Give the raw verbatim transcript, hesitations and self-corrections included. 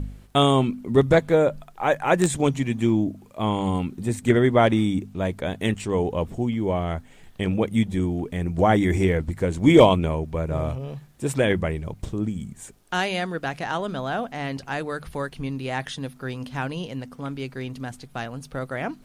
Um, Rebecca, I, I just want you to do um, just give everybody like an intro of who you are and what you do and why you're here, because we all know, but uh, mm-hmm. just let everybody know, please. I am Rebecca Alamillo, and I work for Community Action of Greene County in the Columbia Greene Domestic Violence Program.